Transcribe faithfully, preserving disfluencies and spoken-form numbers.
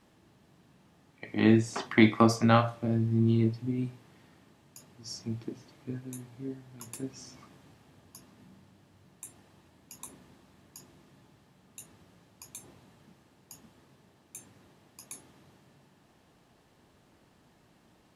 It is pretty close enough as you need it to be. Just sync this together here like this.